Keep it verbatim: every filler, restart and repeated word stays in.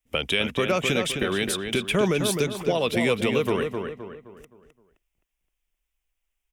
and production experience determines the quality of delivery.